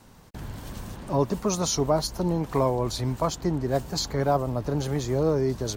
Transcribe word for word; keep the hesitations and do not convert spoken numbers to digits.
El tipus de subhasta no inclou els imposts indirectes que graven la transmissió de dites